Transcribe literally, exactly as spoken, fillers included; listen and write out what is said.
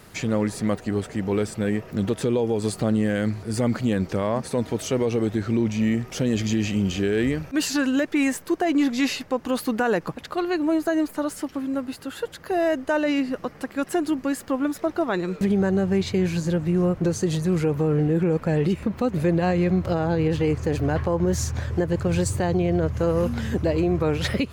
Na ulicy Matki Boskiej Bolesnej docelowo zostanie zamknięta, stąd potrzeba, żeby tych ludzi przenieść gdzieś indziej. Myślę, że lepiej jest tutaj niż gdzieś po prostu daleko. Aczkolwiek moim zdaniem starostwo powinno być troszeczkę dalej od takiego centrum, bo jest problem z parkowaniem. W Limanowej się już zrobiło dosyć dużo wolnych lokali pod wynajem, a jeżeli ktoś ma pomysł na wykorzystanie, no to daj im Boże.